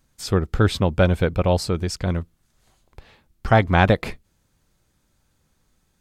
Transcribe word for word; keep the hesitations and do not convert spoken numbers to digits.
sort of personal benefit, but also this kind of pragmatic